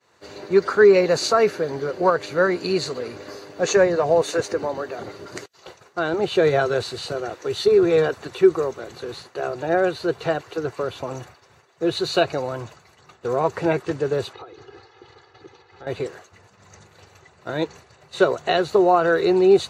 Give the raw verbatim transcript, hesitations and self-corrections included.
you create a siphon that works very easily. I'll show you the whole system when we're done. All right, let me show you how this is set up. We see we have the two grow beds. There's down there is the tap to the first one. There's the second one. They're all connected to this pipe right here. All right. So as the water in these